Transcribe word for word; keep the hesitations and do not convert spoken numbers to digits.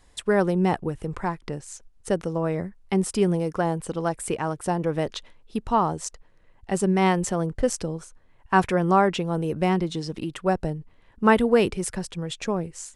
It's rarely met with in practice," said the lawyer, and stealing a glance at Alexei Alexandrovich, he paused. As a man selling pistols, after enlarging on the advantages of each weapon, might await his customer's choice.